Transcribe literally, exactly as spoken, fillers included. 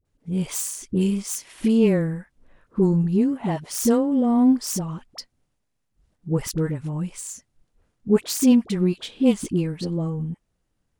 This is Fear, whom you have so long sought," whispered a voice, which seemed to reach his ears alone.